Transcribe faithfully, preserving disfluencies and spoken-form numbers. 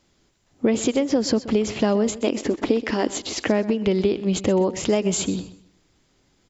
Residents also placed flowers next to placards describing the late Mister Wok's legacy.